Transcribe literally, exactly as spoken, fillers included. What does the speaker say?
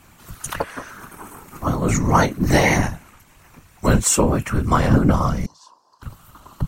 I was right there when I saw it with my own eyes.